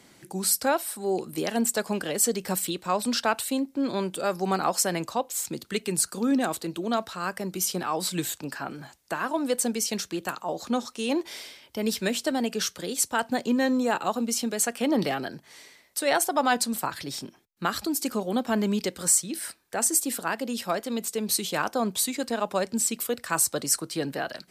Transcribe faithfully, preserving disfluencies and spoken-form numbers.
Gustav, wo während der Kongresse die Kaffeepausen stattfinden und äh, wo man auch seinen Kopf mit Blick ins Grüne auf den Donaupark ein bisschen auslüften kann. Darum wird es ein bisschen später auch noch gehen, denn ich möchte meine GesprächspartnerInnen ja auch ein bisschen besser kennenlernen. Zuerst aber mal zum Fachlichen. Macht uns die Corona-Pandemie depressiv? Das ist die Frage, die ich heute mit dem Psychiater und Psychotherapeuten Siegfried Kasper diskutieren werde.